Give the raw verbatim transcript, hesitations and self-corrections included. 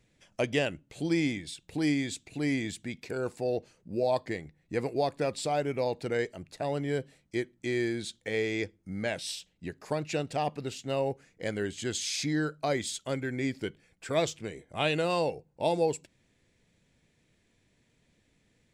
Again, please, please, please be careful walking. You haven't walked outside at all today. I'm telling you, it is a mess. You crunch on top of the snow, and there's just sheer ice underneath it. Trust me, I know. Almost